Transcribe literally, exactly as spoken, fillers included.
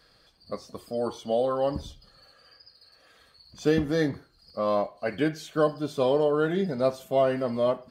That's the four smaller ones. Same thing. Uh, I did scrub this out already, and that's fine. I'm not